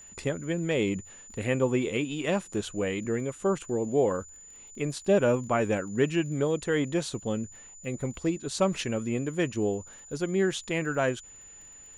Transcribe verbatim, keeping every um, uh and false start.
attempt been made to handle the A E F this way during the First World War, instead of by that rigid military discipline and complete assumption of the individual as a mere standardized.